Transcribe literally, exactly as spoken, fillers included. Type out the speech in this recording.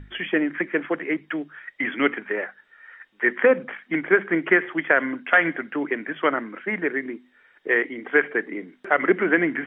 In Section forty-eight two is not there. The third interesting case which I'm trying to do, and this one I'm really, really uh, interested in, I'm representing this